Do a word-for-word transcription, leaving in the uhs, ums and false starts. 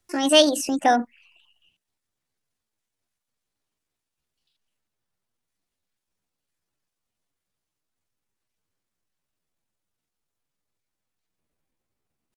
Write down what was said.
Mas é isso, então.